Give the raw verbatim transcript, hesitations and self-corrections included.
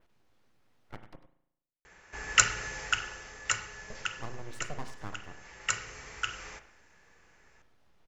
El municipi d'Esparta.